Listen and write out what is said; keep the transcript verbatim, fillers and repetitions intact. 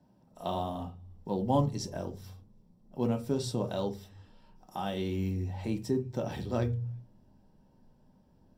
Uh, well, one is Elf. When I first saw Elf, I hated that I liked